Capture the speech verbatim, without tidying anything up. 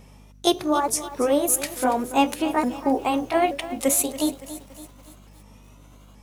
It was praised from everyone who entered the city.